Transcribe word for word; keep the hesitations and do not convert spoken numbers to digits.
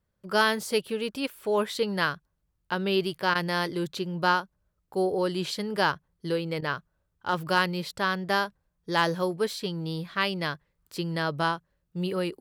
ꯑꯐꯒꯥꯟ security ꯐꯣꯔꯁꯁꯤꯡꯅ ꯑꯃꯦꯔꯤꯀꯥꯅ ꯂꯨꯆꯤꯡꯕ ꯀꯣꯑꯣꯂꯤꯁꯟꯒ ꯂꯣꯏꯅꯅ ꯑꯐꯒꯥꯅꯤꯁꯇꯥꯟꯗ ꯂꯥꯜꯍꯧꯕꯁꯤꯡꯅꯤ ꯍꯥꯏꯅ ꯆꯤꯡꯅꯕ ꯃꯤꯑꯣꯏ